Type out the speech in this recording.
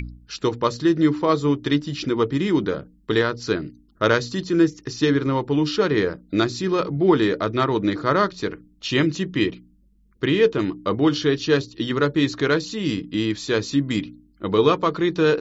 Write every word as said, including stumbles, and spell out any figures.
что в последнюю фазу третичного периода, плеоцен, растительность северного полушария носила более однородный характер, чем теперь. При этом большая часть европейской России и вся Сибирь была покрыта